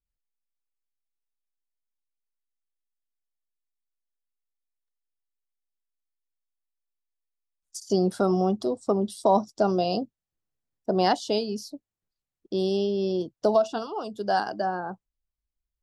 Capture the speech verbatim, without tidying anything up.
Sim, foi muito, foi muito forte também. Também achei isso. E tô gostando muito da, da,